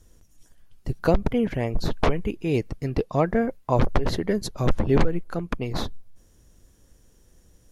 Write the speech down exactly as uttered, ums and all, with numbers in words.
The company ranks twenty-eighth in the order of precedence of livery companies.